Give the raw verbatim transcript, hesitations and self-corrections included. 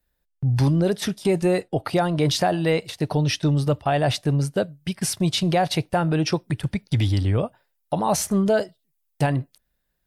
Bunları Türkiye'de okuyan gençlerle işte konuştuğumuzda, paylaştığımızda bir kısmı için gerçekten böyle çok ütopik gibi geliyor. Ama aslında yani